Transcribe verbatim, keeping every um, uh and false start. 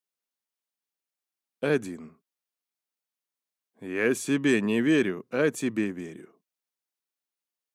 один. Я себе не верю, а тебе верю.